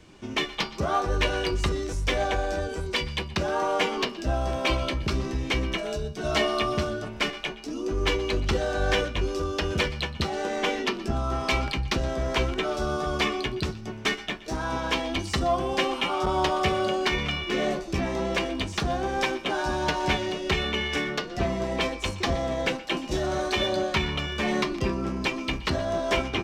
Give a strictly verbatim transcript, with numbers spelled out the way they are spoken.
Brothers and sisters, don't love it at all. Do the good and not the wrong. Time's so hard, yet men survive. Let's get together and do the